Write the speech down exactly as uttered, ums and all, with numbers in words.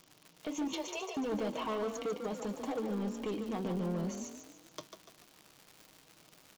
It's interesting to know that our speed was the third lowest speed, not the lowest.